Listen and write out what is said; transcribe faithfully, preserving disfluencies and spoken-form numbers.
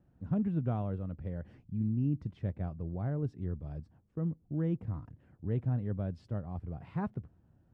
hundreds of dollars on a pair, you need to check out the wireless earbuds from Raycon. Raycon earbuds start off at about half the